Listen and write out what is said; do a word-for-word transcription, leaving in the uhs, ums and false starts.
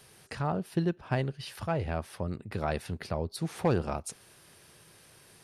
Karl Philipp Heinrich Freiherr von Greifenclau zu Vollrats.